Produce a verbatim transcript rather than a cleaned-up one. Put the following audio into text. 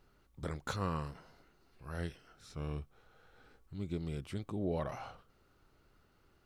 but I'm calm, right? So let me get me a drink of water.